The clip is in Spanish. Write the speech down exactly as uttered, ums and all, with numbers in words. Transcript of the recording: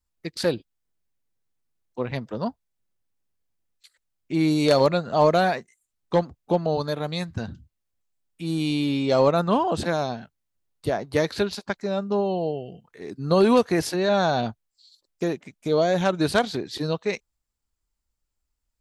Excel, por ejemplo, ¿no? Y ahora, ahora com- como una herramienta. Y ahora no, o sea, ya, ya Excel se está quedando, eh, no digo que sea, que, que- que va a dejar de usarse, sino que